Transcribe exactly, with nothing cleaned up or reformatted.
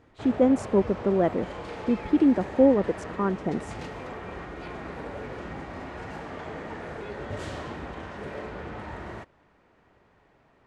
She then spoke of the letter, repeating the whole of its contents.